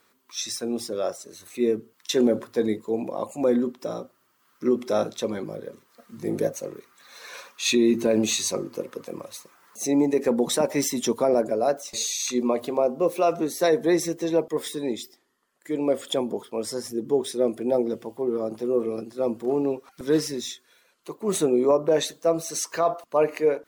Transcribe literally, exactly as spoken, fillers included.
și să nu se lase, să fie cel mai puternic om. Acum e lupta, lupta cea mai mare din viața lui. Și îi transmit și salutări pe tema asta. Țin minte că boxa Cristi Ciocan la Galați și m-a chemat, bă, Flaviu, stai, vrei să treci la profesioniști? Că eu nu mai făceam box, mă lăsase de box, eram prin Anglia, pe acolo, la antrenor, la antrenam pe unul. Vrei să-și... Dar cum să nu? Eu abia așteptam să scap, parcă